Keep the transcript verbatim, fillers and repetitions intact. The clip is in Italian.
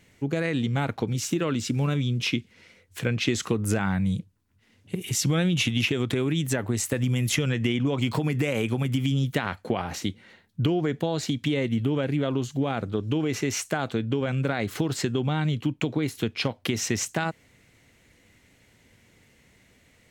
Lucarelli, Marco Mistiroli, Simona Vinci, Francesco Zani. E Simona Vinci, dicevo, teorizza questa dimensione dei luoghi come dei, come divinità quasi, dove posi i piedi, dove arriva lo sguardo, dove sei stato e dove andrai, forse domani tutto questo è ciò che sei stato.